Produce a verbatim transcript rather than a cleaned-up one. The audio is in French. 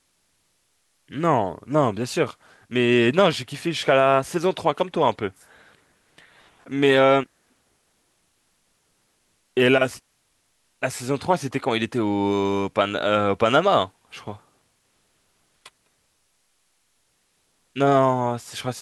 Non, non, bien sûr. Mais non, j'ai kiffé jusqu'à la saison trois comme toi un peu. Mais euh, et la, la saison trois c'était quand il était au, Pan- euh, au Panama, hein, je crois. Non, c'est- je crois